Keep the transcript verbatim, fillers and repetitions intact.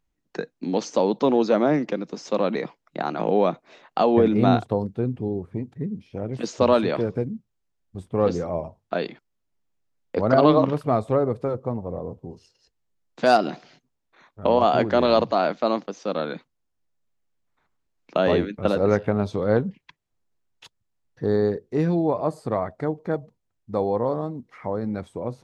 مستوطنه زمان كانت استراليا. يعني هو كان اول ايه ما مستوطنته فين ايه مش في عارف تفاصيل استراليا. كده تاني. في استراليا بس اه. ايوه وانا اول الكنغر. ما بسمع استراليا بفتكر كنغر على طول. فعلا على هو طول الكنغر يعني. طيب فعلا في استراليا. طيب طيب انت لا تسأل. اسالك انا سؤال. آه، ايه هو اسرع كوكب دورانا حوالين نفسه؟